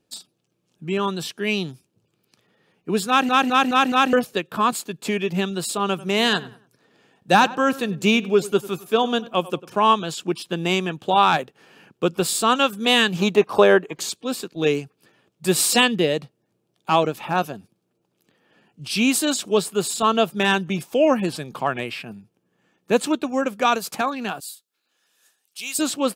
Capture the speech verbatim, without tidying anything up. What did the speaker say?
be on the screen. It was not, not, not, not, not birth that constituted him the Son of Man. That birth indeed was the fulfillment of the promise which the name implied. But the Son of Man, he declared explicitly, descended out of heaven. Jesus was the Son of Man before his incarnation. That's what the Word of God is telling us. Jesus was